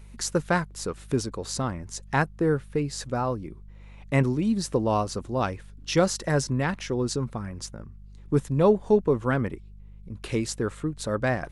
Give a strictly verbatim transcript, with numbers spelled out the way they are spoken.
takes the facts of physical science at their face value and leaves the laws of life just as naturalism finds them, with no hope of remedy in case their fruits are bad.